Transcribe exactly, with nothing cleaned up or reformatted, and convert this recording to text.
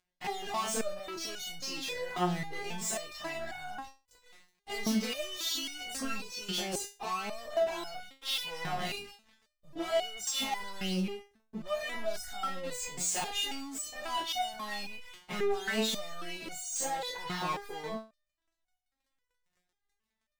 and also a meditation teacher on the Insight Timer app. And today she is going to teach us all about channeling. What is channeling? What are the most common misconceptions about channeling? And why channeling is such a helpful